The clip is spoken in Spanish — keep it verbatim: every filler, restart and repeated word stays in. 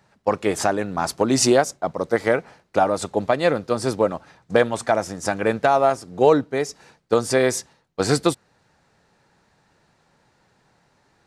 porque salen más policías a proteger, claro, a su compañero. Entonces, bueno, vemos caras ensangrentadas, golpes. Entonces, pues estos...